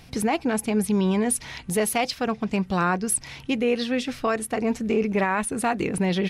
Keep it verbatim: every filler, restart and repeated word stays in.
né, que nós temos em Minas, dezessete foram contemplados e deles Juiz de Fora está dentro dele, graças a Deus, né? Juiz